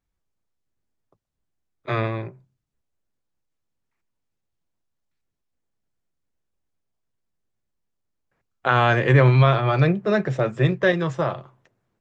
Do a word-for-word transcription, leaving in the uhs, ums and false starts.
うん。ああ、え、でもまあ、まあ、なんとなくさ、全体のさ、